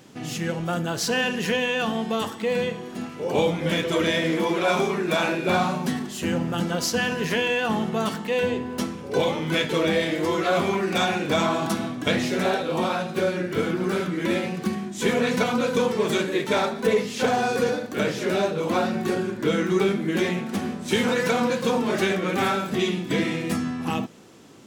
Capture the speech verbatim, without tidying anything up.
Sur ma nacelle j'ai embarqué oh métolé, oh la oh la la. Sur ma nacelle j'ai embarqué oh métolé, oh la oh la la. Pêche la droite, le loup le mulet, sur les cornes de ton pose tes catéchades. Pêche la droite, le loup le mulet, sur les cornes de ton moi j'aime naviguer.